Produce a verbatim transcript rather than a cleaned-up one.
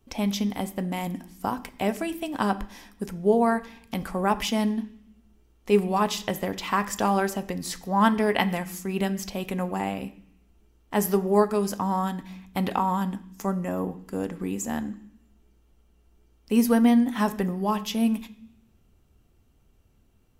tension as the men fuck everything up with war and corruption. They've watched as their tax dollars have been squandered and their freedoms taken away, as the war goes on and on for no good reason. These women have been watching